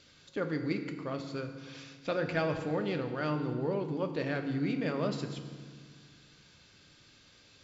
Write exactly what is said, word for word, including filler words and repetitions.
every week across uh, Southern California and around the world. We'd love to have you email us. It's